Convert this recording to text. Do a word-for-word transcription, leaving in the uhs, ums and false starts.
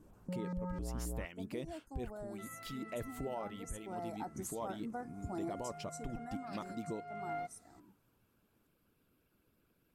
che proprio sistemiche, per cui chi è fuori per i motivi fuori dei capoccia tutti, ma dico